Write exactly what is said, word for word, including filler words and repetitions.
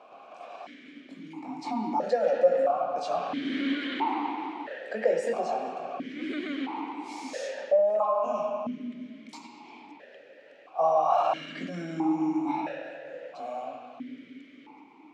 처음 봐. 현장을 몇 번이요? 그쵸? 그러니까 있을 때 잘했다. 어, 어, 그다음